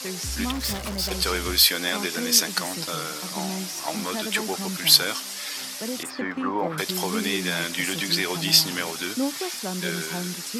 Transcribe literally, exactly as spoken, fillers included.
secteur révolutionnaire des années cinquante euh, en, en mode turbopropulseur. Et ce hublot en fait provenait d'un, du Leduc zéro dix numéro deux, de,